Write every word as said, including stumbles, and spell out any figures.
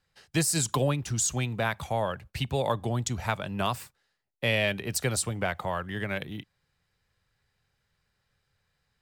This is going to swing back hard. People are going to have enough, and it's going to swing back hard. You're going to...